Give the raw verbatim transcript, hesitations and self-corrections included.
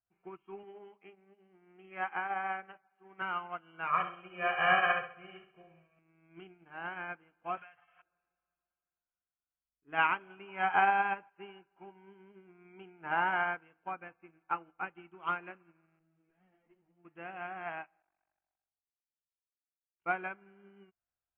امكثوا إني آنست نارا لعلي آتيكم منها بقبس لعلي آتيكم منها بقبس أو أجد على النار هدى فلما